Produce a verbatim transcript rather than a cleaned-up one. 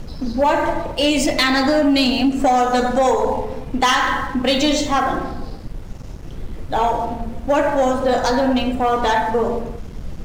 What is another name for the boat that bridges heaven? Now, what was the other name for that boat?